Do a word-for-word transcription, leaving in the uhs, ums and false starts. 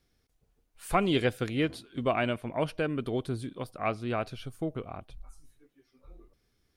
Fanny referiert über eine vom Aussterben bedrohte südostasiatische Vogelart.